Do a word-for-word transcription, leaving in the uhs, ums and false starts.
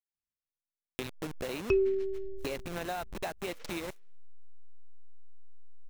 बिल्कुल सही। कैसी मतलब आपकी काफ़ी अच्छी है।